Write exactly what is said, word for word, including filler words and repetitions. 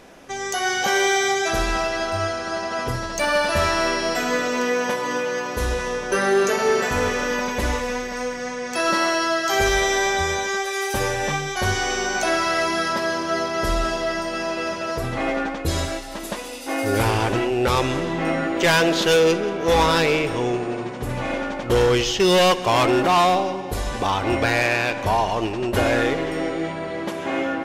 Trang sử oai hùng, đồi xưa còn đó, bạn bè còn đây.